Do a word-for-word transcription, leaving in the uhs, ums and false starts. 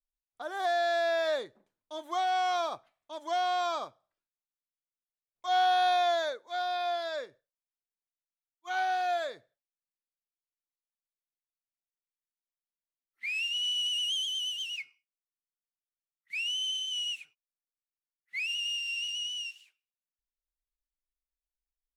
Allez! Envoie! Envoie! Ouais! Ouais! Ouais!